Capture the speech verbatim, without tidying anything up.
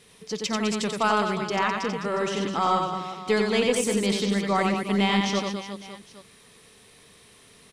attorneys to file a redacted version of their latest submission regarding financial